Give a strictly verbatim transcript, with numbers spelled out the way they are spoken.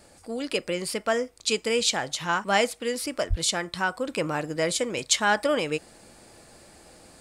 school के principal चित्रेशा Jha, vice principal Prashant Thakur के मार्गदर्शन में छात्रों ने